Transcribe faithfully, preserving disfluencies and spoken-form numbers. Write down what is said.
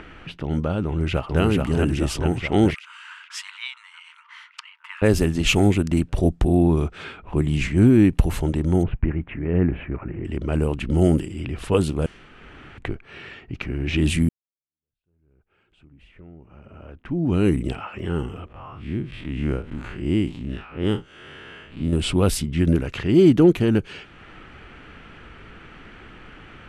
Juste en bas, dans le jardin, le jardin elles échangent. Céline et Thérèse, elles échangent des propos euh, religieux et profondément spirituels sur les, les malheurs du monde et les fausses valeurs. Que, et que Jésus est la solution à tout. Hein. Il n'y a rien à part Dieu. Dieu a créé, il n'y a rien. Il ne soit si Dieu ne l'a créé. Et donc, elle...